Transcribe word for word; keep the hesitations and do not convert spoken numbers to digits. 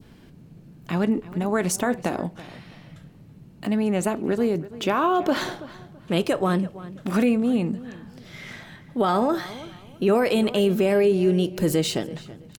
I wouldn't know where to start, though. And I mean, is that really a job? Make it one. What do you mean? Well, you're in a very unique position.